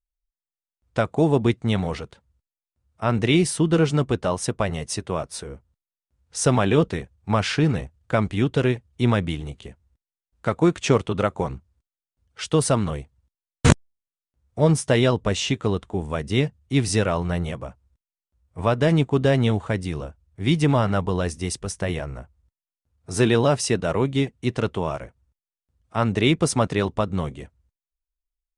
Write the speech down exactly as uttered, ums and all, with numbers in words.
Такого быть не может. Андрей судорожно пытался понять ситуацию. Самолеты, машины, компьютеры и мобильники. Какой к черту дракон? Что со мной? Он стоял по щиколотку в воде и взирал на небо. Вода никуда не уходила, видимо, она была здесь постоянно. Залила все дороги и тротуары. Андрей посмотрел под ноги.